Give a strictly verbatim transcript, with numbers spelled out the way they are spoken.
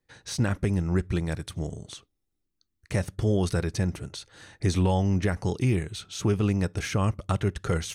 snapping and rippling at its walls. Keth paused at its entrance, his long jackal ears swiveling at the sharp-uttered curse